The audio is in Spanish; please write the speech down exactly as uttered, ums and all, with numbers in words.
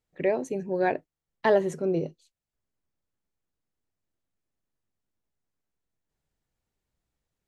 creo, sin jugar a las escondidas.